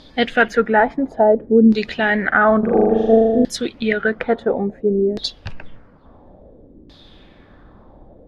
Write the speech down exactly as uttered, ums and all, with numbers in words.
Etwa zur gleichen Zeit wurden die kleinen A und O-Geschäfte zu ihre Kette umfirmiert.